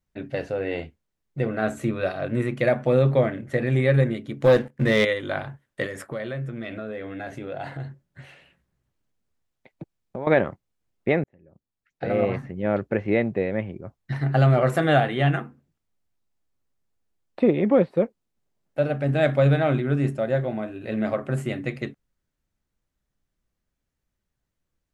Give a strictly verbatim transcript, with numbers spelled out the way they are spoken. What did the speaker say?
el peso de, de una ciudad. Ni siquiera puedo con ser el líder de mi equipo de, de la, de la escuela, entonces menos de una ciudad. ¿Cómo que no? Piénselo. A lo Usted, mejor, señor presidente de México. a lo mejor se me daría, ¿no? Sí, puede ser. De repente me puedes ver en los libros de historia como el, el mejor presidente que